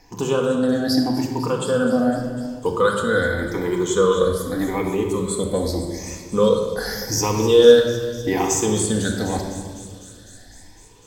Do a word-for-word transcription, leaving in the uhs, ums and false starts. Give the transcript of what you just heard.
Protože já tady nevím, jestli Matyš pokračuje nebo ne. Pokračuje, to nevydržel ani dva dny, to svou pauzu. No, za mě, já si myslím, že to vlastně